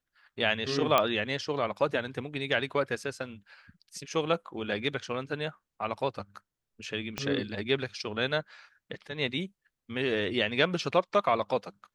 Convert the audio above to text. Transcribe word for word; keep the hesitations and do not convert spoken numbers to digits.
يعني الشغل امم. ع- يعني ايه شغل علاقات؟ يعني انت ممكن يجي عليك وقت اساسا تسيب شغلك، واللي هيجيب لك شغلانه تانيه علاقاتك. مش هيجي مش هي... امم. اللي هيجيب لك الشغلانه التانيه دي م- يعني جنب شطارتك علاقاتك.